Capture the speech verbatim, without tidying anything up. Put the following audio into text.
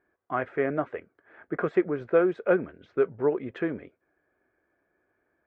I fear nothing, because it was those omens that brought you to me.